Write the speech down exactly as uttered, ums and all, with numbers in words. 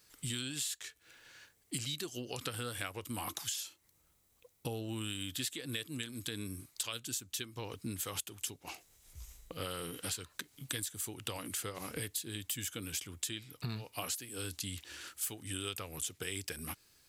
jødisk eliteroer, der hedder Herbert Marcus. Og det sker natten mellem den tredivte september og den første oktober. Uh, altså ganske få døgn før, at uh, tyskerne slog til mm. og arresterede de få jøder, der var tilbage i Danmark.